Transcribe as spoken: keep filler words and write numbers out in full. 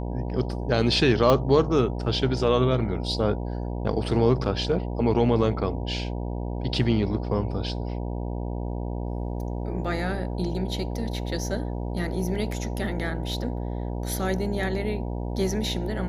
Yani şey rahat bu arada taşa bir zarar vermiyoruz. Sa- Ya oturmalık taşlar ama Roma'dan kalmış. iki bin yıllık falan taşlar. Bayağı ilgimi çekti açıkçası. Yani İzmir'e küçükken gelmiştim. Bu saydığın yerleri gezmişimdir ama